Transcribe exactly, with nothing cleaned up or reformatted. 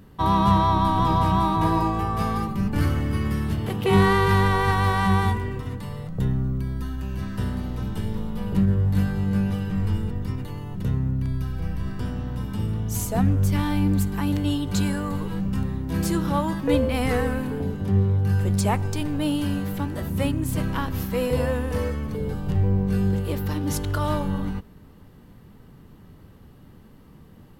Sometimes I need you to hold me near, protecting me from the things that I fear. But if I must go,